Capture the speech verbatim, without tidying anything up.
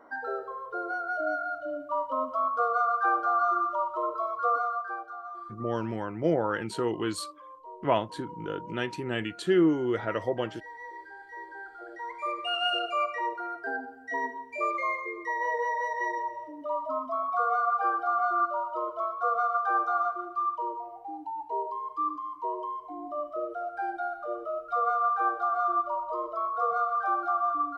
More and more and more. And so it was, well, to uh, nineteen ninety-two had a whole bunch of